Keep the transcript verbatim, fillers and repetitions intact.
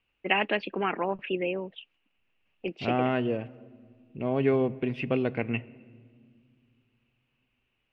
hidratos, así como arroz, fideos, etcétera. Ah, ya. No, yo principal la carne.